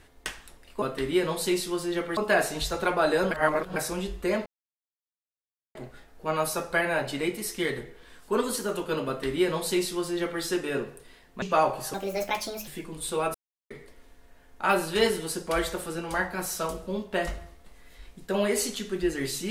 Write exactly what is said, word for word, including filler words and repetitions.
com a bateria, não sei se vocês já perceberam. Acontece, a gente está trabalhando a marcação de tempo com a nossa perna direita e esquerda. Quando você está tocando bateria, não sei se vocês já perceberam, mas que são aqueles dois pratinhos que ficam do seu lado esquerdo. Às vezes você pode estar fazendo marcação com o pé. Então esse tipo de exercício